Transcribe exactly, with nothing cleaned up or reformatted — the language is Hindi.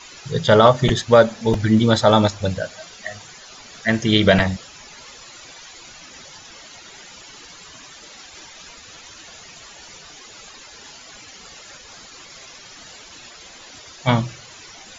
चलाओ, फिर उसके बाद वो भिंडी मसाला मस्त बन जाता है। मैंने तो यही बना है। हाँ